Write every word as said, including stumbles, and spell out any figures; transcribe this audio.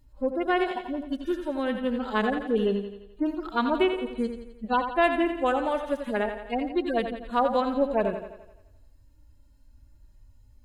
হতে পারে আপনি কিছু সময়ের জন্য আরাম পেলেন, কিন্তু আমাদের উচিত ডাক্তারদের পরামর্শ ছাড়া অ্যান্টিবায়োটিক খাওয়া বন্ধ করা।